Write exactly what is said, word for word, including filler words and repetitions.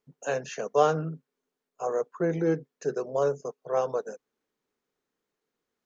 and Shaban are a prelude to the month of Ramadan.